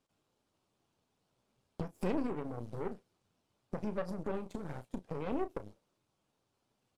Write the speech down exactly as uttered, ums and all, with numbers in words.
But then he remembered that he wasn't going to have to pay anything.